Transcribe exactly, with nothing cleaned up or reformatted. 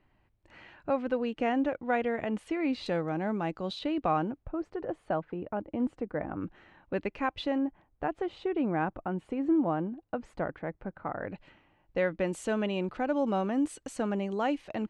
Over the weekend, writer and series showrunner Michael Chabon posted a selfie on Instagram with the caption, "That's a shooting wrap on season one of Star Trek Picard." There have been so many incredible moments, so many life and